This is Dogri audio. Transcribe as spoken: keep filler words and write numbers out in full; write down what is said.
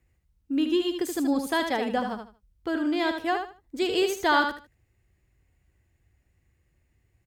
मिगी इक समोसा चाहिदा हा पर उ'न्नै आखेआ जे एह् स्टाक